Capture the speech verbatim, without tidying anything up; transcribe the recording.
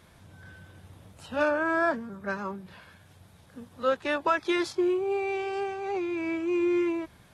Turn around, look at what you see.